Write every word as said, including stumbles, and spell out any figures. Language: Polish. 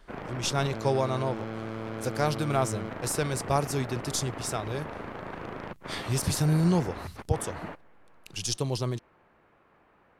Wymyślanie koła na nowo. Za każdym razem es em es bardzo identycznie pisany jest pisany na nowo. Po co? Przecież to można mieć